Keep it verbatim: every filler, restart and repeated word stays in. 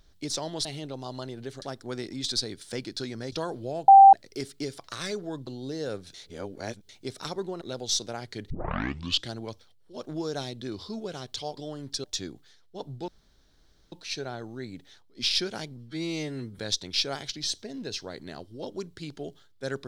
It's almost I handle my money in a different, like where they used to say, fake it till you make it. Start walking. If if I were to live, you know, at, if I were going to levels so that I could this kind of wealth, what would I do? Who would I talk going to? to? What book, book should I read? Should I be investing? Should I actually spend this right now? What would people that are